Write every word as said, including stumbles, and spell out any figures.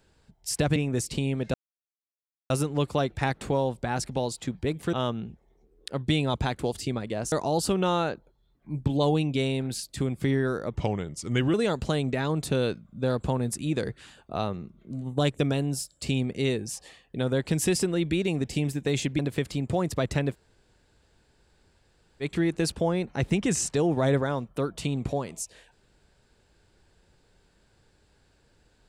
stepping this team. It doesn't look like Pac twelve basketball is too big for um, or being a Pac twelve team, I guess. They're also not blowing games to inferior opponents, and they really aren't playing down to their opponents either, um, like the men's team is. You know, they're consistently beating the teams that they should be into fifteen points by ten to victory at this point, I think, is still right around thirteen points.